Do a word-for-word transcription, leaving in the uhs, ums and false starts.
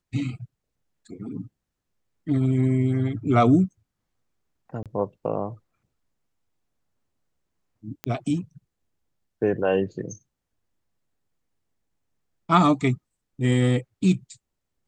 Eh, la U, Tampoco. la I. Sí, la hice. Ah, ok. Eh, it.